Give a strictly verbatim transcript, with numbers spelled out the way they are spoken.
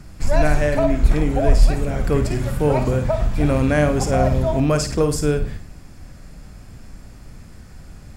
Not had any, any relationship with our coaches before, but you know now it's uh, we're much closer.